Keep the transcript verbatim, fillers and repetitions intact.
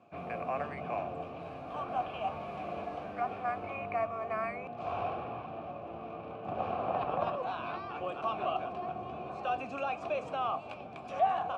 And on a recall. Boy, Papa, starting to like space now. Yeah!